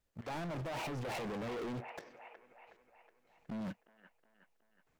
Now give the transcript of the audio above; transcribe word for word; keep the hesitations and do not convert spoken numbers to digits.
ده عمل بقى حزب حلو اللي هو ايه؟ مم.